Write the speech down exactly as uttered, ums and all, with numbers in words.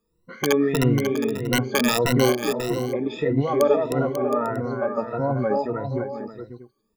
Filme nacional que ele chegou agora para as plataformas.